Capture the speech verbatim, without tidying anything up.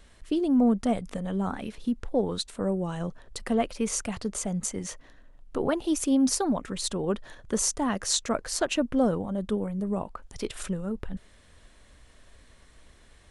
Feeling more dead than alive, he paused for a while to collect his scattered senses, but when he seemed somewhat restored, the stag struck such a blow on a door in the rock that it flew open.